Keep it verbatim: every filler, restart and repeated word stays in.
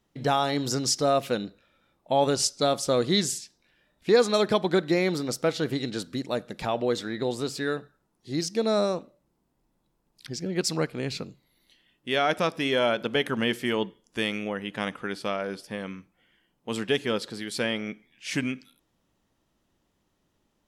dimes and stuff and all this stuff. So he's, if he has another couple good games, and especially if he can just beat like the Cowboys or Eagles this year, he's gonna he's gonna get some recognition. Yeah, I thought the uh, the Baker Mayfield thing where he kind of criticized him was ridiculous because he was saying shouldn't